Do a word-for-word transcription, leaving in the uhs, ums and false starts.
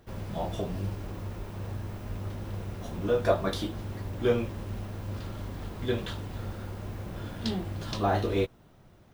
อ๋อผมผมเริ่มกลับมาคิดเรื่องเรื่องทำร้ายตัวเอง